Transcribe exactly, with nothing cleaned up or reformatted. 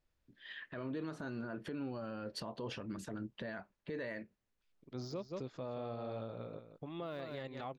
هيبقى موديل مثلا ألفين وتسعتاشر مثلا بتاع كده يعني. بالظبط. ف هم يعني